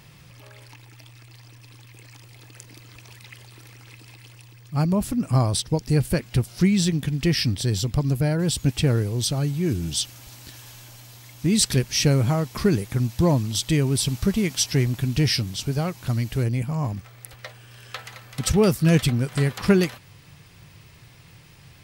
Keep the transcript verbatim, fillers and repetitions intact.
I'm often asked what the effect of freezing conditions is upon the various materials I use. These clips show how acrylic and bronze deal with some pretty extreme conditions without coming to any harm. It's worth noting that the acrylic